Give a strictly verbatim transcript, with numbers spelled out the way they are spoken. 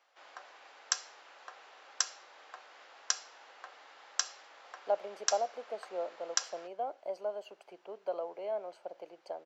La principal aplicació de l'oxamida és la de substitut de la urea en els fertilitzants.